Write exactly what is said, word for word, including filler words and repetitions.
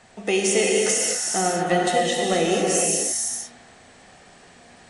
Basics uh, vintage lace.